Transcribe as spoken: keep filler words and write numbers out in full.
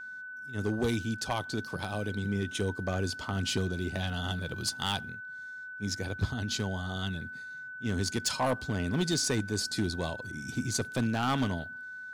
you know, the way he talked to the crowd. I mean, he made a joke about his poncho that he had on, that it was hot, and he's got a poncho on, and, you know, his guitar playing. Let me just say this, too, as well. He's a phenomenal